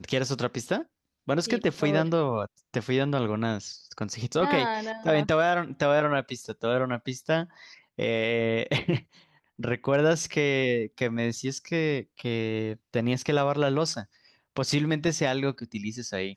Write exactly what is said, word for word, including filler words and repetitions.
¿Quieres otra pista? Bueno, es que Sí, te por fui favor. dando, te fui dando algunas consejitos. Ok, No, está bien, no. te voy a dar, un- te voy a dar una pista, te voy a dar una pista. Eh, ¿recuerdas que, que me decías que, que tenías que lavar la loza? Posiblemente sea algo que utilices ahí.